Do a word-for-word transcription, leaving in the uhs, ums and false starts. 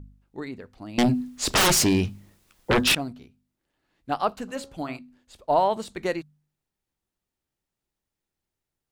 were either plain, spicy, or chunky. Now, up to this point, all the spaghetti